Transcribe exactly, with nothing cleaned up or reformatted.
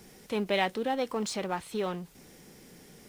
Temperatura de conservación.